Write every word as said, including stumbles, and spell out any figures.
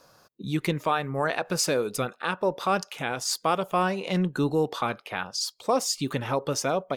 You can find more episodes on Apple Podcasts, Spotify, and Google Podcasts. Plus, you can help us out by